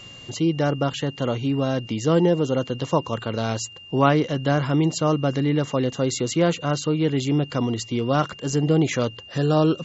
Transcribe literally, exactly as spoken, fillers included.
در بخش طراحی و دیزاین وزارت دفاع کار کرده است. وی در همین سال به دلیل فعالیت‌های سیاسیش از سوی رژیم کمونیستی وقت زندانی شد. هلال